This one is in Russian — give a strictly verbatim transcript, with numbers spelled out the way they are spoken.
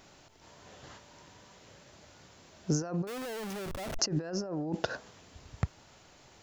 Забыла уже, как тебя зовут.